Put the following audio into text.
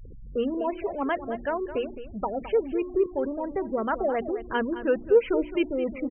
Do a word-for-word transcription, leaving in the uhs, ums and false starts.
এই মাসে আমার অ্যাকাউন্টে বার্ষিক বৃদ্ধির পরিমাণটা জমা পড়াতে আমি সত্যি স্বস্তি পেয়েছি।